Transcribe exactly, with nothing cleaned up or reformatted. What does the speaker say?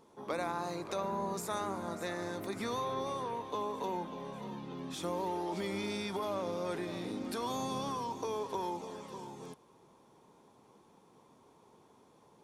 But I throw something for you. Show me what it do.